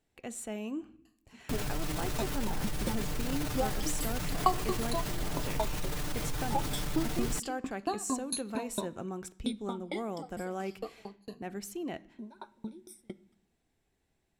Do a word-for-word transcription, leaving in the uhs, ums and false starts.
is saying. I would like to remark because being part of Star Trek is like magic. It's funny. I think Star Trek is so divisive amongst people in the world that are like, never seen it.